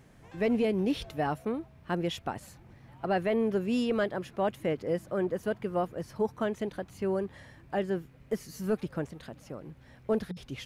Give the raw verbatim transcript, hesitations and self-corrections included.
Wenn wir nicht werfen, haben wir Spaß. Aber wenn so wie jemand am Sportfeld ist und es wird geworfen, ist Hochkonzentration, also es ist wirklich Konzentration und richtig